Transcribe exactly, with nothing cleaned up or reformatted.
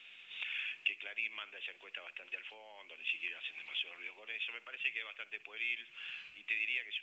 que Clarín manda esa encuesta bastante al fondo, ni siquiera hacen demasiado ruido con eso. Me parece que es bastante pueril y te diría que es